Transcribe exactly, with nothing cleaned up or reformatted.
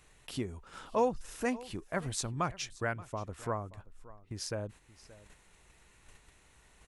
you. Oh, thank you ever so much, Grandfather Frog, he said.